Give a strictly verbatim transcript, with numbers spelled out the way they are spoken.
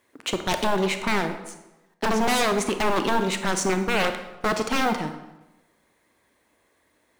captured by English pirates, and as Mary was the only English person on board, they detained her.